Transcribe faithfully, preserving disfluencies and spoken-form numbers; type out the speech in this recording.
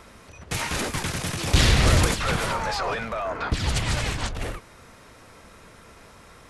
Friendly Predator missile inbound.